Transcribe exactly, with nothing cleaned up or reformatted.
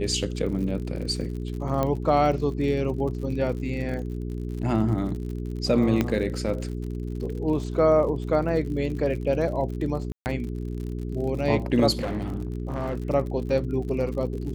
ये स्ट्रक्चर बन जाता है ऐसा कुछ। हाँ वो कार्स होती है, रोबोट्स बन जाती हैं। हाँ हाँ सब हाँ, मिलकर एक साथ। तो उसका उसका ना एक मेन कैरेक्टर है ऑप्टिमस प्राइम। वो ना एक ऑप्टिमस प्राइम हाँ ट्रक होता है ब्लू कलर का, तो